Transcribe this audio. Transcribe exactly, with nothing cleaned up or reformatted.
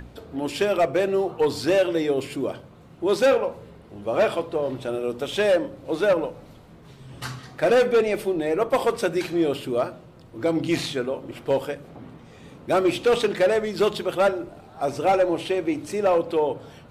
משה רבנו עוזר ליהושע, הוא עוזר לו, הוא מברך אותו, משנה לו את השם, עוזר לו. כלב בן יפונה לא פחות צדיק מיהושע, הוא גם גיס שלו, משפחה. גם אשתו של כלב היא זאת שבכלל עזרה למשה והצילה אותו